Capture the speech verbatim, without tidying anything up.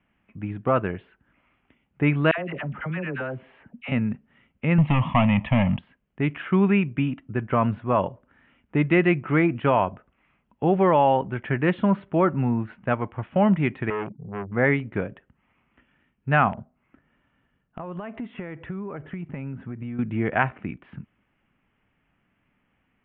these brothers. They led and permitted us in, in Zulkarnain terms. They truly beat the drums well. They did a great job. Overall, the traditional sport moves that were performed here today were very good. Now, I would like to share two or three things with you, dear athletes.